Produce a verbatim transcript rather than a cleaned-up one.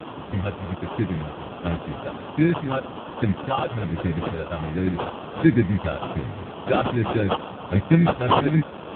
始めてすぐに安心した。Soon as you want some cognitive changes, I mean, this is a detail. Got this, I finished, I finished.